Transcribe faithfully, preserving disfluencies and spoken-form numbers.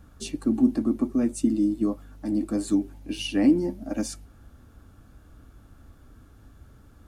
как будто бы поглотили ее, а не козу. Женя рас...